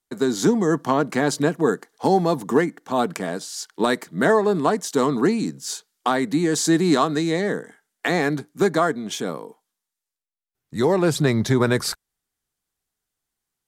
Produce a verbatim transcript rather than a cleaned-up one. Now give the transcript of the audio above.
The Zoomer Podcast Network, home of great podcasts like Marilyn Lightstone Reads, Idea City on the Air, and The Garden Show. You're listening to an ex-